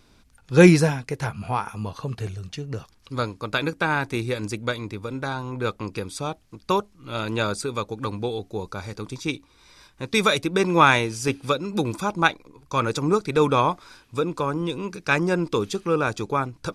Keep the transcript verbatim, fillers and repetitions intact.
gây ra cái thảm họa mà không thể lường trước được. Vâng, còn tại nước ta thì hiện dịch bệnh thì vẫn đang được kiểm soát tốt nhờ sự vào cuộc đồng bộ của cả hệ thống chính trị. Tuy vậy thì bên ngoài dịch vẫn bùng phát mạnh, còn ở trong nước thì đâu đó vẫn có những cái cá nhân tổ chức lơ là chủ quan, thậm